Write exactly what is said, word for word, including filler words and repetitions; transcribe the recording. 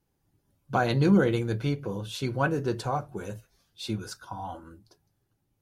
By enumerating the people she wanted to talk with, she was calmed.